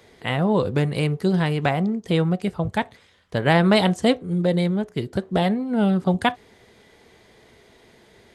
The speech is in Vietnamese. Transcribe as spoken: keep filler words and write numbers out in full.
áo ở bên em cứ hay bán theo mấy cái phong cách. Thật ra mấy anh sếp bên em á thì thích bán phong cách